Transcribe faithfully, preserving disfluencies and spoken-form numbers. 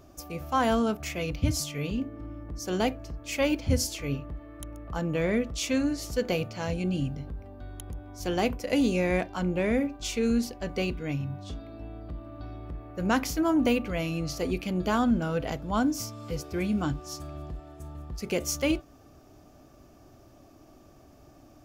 the file of trade history, select Trade History. Under Choose the data you need. Select a year under Choose a date range. The maximum date range that you can download at once is three months. To get state